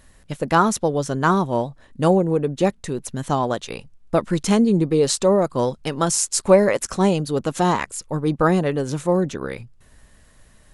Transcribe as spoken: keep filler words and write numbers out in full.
If the Gospel was a novel, no one would object to its mythology. But pretending to be historical, it must square its claims with the facts or be branded as a forgery.